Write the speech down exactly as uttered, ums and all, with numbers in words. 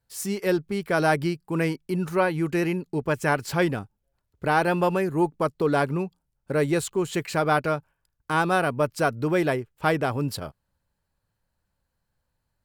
सिएलपीका लागि कुनै इन्ट्रायुटेरिन उपचार छैन, प्रारम्भमै रोग पत्तो लाग्नु र यसको शिक्षाबाट आमा र बच्चा दुवैलाई फाइदा हुन्छ।